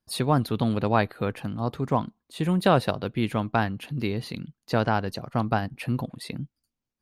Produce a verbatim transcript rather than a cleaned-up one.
其腕足动物的外壳呈凹凸状，其中较小的臂状瓣呈碟形，较大的角状瓣呈拱形。